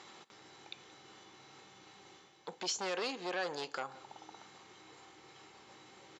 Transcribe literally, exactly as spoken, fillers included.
Песняры Вероника.